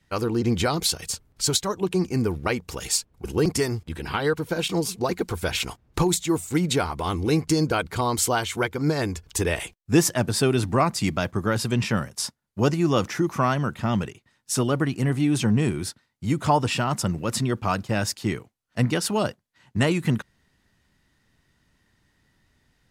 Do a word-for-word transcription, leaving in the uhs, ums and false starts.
other leading job sites. So start looking in the right place. With LinkedIn, you can hire professionals like a professional. Post your free job on linkedin dot com slash recommend today. This episode is brought to you by Progressive Insurance. Whether you love true crime or comedy, celebrity interviews or news, you call the shots on what's in your podcast queue. And guess what? Now you can...